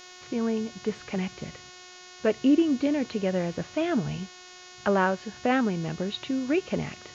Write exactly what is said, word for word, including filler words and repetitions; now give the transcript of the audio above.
feeling disconnected. But eating dinner together as a family allows family members to reconnect